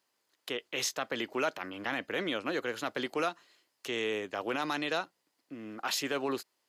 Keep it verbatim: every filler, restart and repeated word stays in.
que esta película también gane premios, ¿no? Yo creo que es una película que de alguna manera mmm, ha sido evolucionada